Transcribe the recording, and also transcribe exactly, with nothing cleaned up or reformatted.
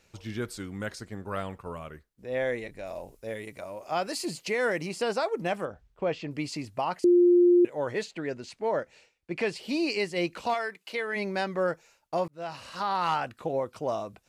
Jiu-jitsu, Mexican ground karate. There you go. There you go. Uh, this is Jared. He says, I would never question B C's boxing or history of the sport because he is a card-carrying member of the Hardcore Club.